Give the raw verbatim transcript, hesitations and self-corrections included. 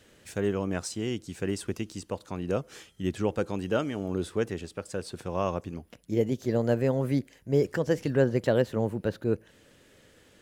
Il fallait le remercier et qu'il fallait souhaiter qu'il se porte candidat. Il n'est toujours pas candidat, mais on le souhaite et j'espère que ça se fera rapidement. Il a dit qu'il en avait envie. Mais quand est-ce qu'il doit se déclarer selon vous ? Parce que